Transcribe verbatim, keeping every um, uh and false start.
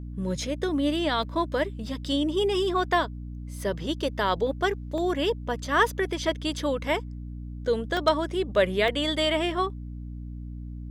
मुझे तो मेरी आँखों पर यकीन ही नहीं होता! सभी किताबों पर पूरे पचास प्रतिशत की छूट है। तुम तो बहुत ही बढ़िया डील दे रहे हो।